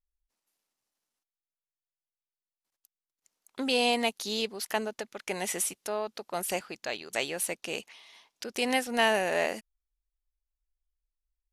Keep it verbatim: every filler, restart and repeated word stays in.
Bien, aquí buscándote porque necesito tu consejo y tu ayuda. Yo sé que tú tienes una